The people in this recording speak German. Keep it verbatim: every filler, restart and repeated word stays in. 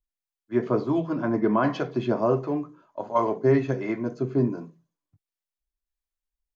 Wir versuchen, eine gemeinschaftliche Haltung auf europäischer Ebene zu finden.